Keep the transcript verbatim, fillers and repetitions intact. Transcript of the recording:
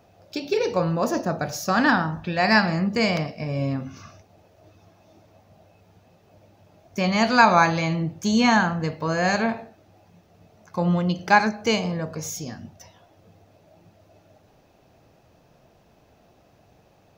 ¿Qué quiere con vos esta persona? Claramente eh, tener la valentía de poder comunicarte lo que siente.